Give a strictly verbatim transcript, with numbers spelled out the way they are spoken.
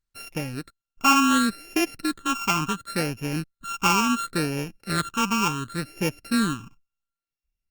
state only fifty percent of children stay in school after the age of fifteen.